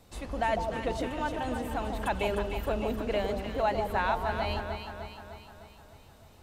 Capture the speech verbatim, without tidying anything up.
Dificuldade, porque eu tive uma transição de cabelo que foi muito grande, porque eu alisava, né?